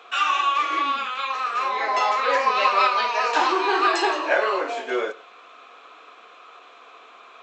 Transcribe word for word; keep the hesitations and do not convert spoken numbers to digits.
Everyone should do it.